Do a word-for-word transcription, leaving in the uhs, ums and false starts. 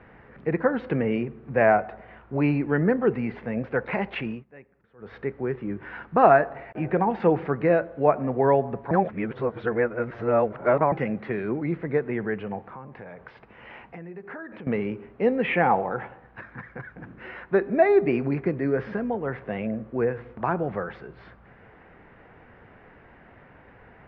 It occurs to me that we remember these things. They're catchy. They sort of stick with you. But you can also forget what in the world the prompt is talking to. You forget the original context. And it occurred to me in the shower that maybe we could do a similar thing with Bible verses.